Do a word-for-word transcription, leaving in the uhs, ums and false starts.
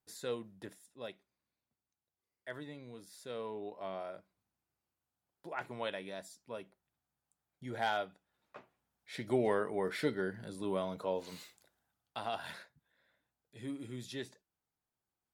so def- like everything was so uh, black and white, I guess. Like you have Shigor, or Sugar, as Llewellyn calls him, uh, who who's just